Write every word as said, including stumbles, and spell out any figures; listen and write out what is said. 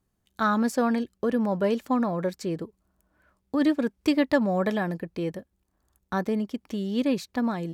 ആമസോണിൽ ഒരു mobile phone order ചെയ്തു, ഒരു വൃത്തികെട്ട മോഡലാണ് കിട്ടിയത്. അത് എനിക്ക് തീരെ ഇഷ്ടമായില്ല.